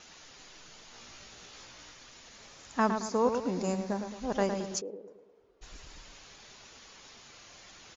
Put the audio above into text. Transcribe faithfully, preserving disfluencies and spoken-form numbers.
Обзор лего раритет.